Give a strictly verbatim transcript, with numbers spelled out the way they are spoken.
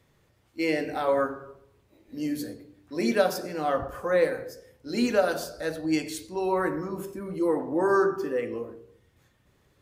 in our music. Lead us in our prayers. Lead us as we explore and move through your word today, Lord.